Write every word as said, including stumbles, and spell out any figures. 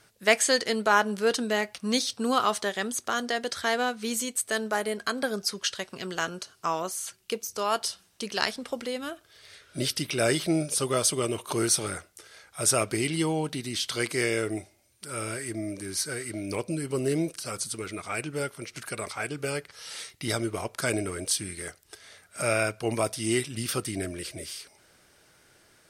Wechselt in Baden-Württemberg nicht nur auf der Remsbahn der Betreiber? Wie sieht's denn bei den anderen Zugstrecken im Land aus? Gibt's dort die gleichen Probleme? Nicht die gleichen, sogar sogar noch größere. Also Abellio, die die Strecke äh, im, des, äh, im Norden übernimmt, also zum Beispiel nach Heidelberg, von Stuttgart nach Heidelberg, die haben überhaupt keine neuen Züge. Äh, Bombardier liefert die nämlich nicht.